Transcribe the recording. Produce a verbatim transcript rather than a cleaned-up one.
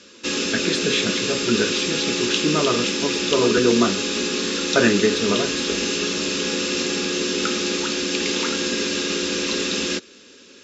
Aquesta xarxa de ponderació s'aproxima a la resposta de l'orella humana per a nivells elevats.